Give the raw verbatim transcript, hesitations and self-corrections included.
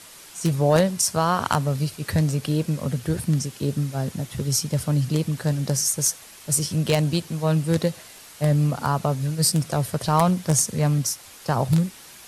Sie wollen zwar, aber wie viel können sie geben oder dürfen sie geben, weil natürlich sie davon nicht leben können. Und das ist das, was ich ihnen gern bieten wollen würde. Ähm, aber wir müssen darauf vertrauen, dass wir haben uns da auch